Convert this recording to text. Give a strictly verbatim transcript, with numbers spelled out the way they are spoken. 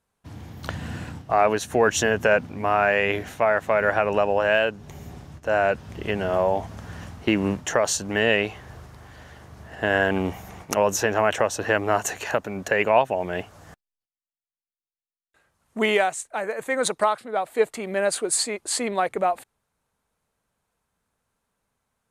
I was fortunate that my firefighter had a level head, that, you know, he trusted me, and well, at the same time I trusted him not to get up and take off on me. We, uh, I think it was approximately about fifteen minutes, which seemed like about